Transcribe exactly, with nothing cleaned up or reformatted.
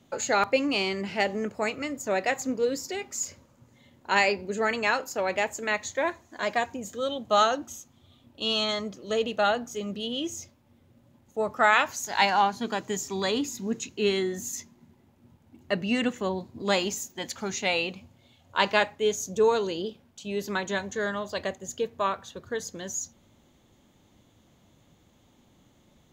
Shopping and had an appointment, so I got some glue sticks. I was running out, so I got some extra. I got these little bugs and ladybugs and bees for crafts. I also got this lace, which is a beautiful lace that's crocheted. I got this doily to use in my junk journals. I got this gift box for Christmas.